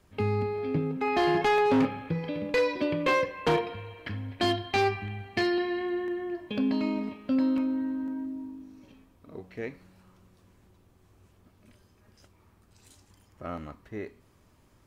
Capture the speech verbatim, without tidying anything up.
Okay. Found my pit.